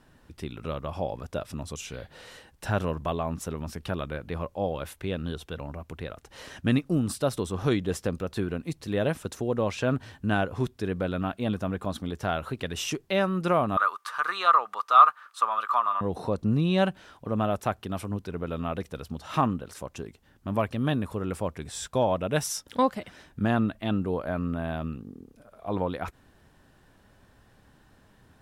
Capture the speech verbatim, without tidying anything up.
till Röda havet där för någon sorts terrorbalans eller vad man ska kalla det. Det har A F P, nyhetsbyrån, rapporterat. Men i onsdags då så höjdes temperaturen ytterligare för två dagar sedan när Houthi-rebellerna enligt amerikansk militär skickade tjugoen drönare och tre robotar som amerikanerna då sköt ner, och de här attackerna från Houthi-rebellerna riktades mot handelsfartyg. Men varken människor eller fartyg skadades. Okay. Men ändå en eh, allvarlig attack.